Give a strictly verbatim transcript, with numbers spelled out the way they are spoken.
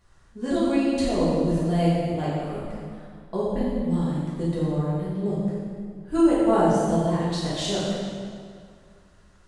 Little green toad with leg like crook, open wide the door and look, who it was the latch that shook.